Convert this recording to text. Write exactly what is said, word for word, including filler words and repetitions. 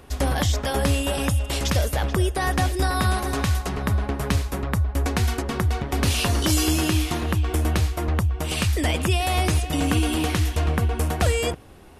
То, что есть, что забыто давно. И надеюсь, и